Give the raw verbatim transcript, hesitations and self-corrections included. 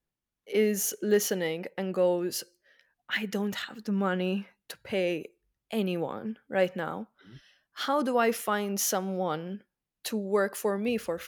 is listening and goes, I don't have the money to pay anyone right now. how do I find someone to work for me for